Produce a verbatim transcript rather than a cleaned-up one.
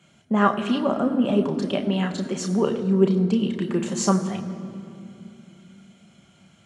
Now, if you were only able to get me out of this wood, you would indeed be good for something.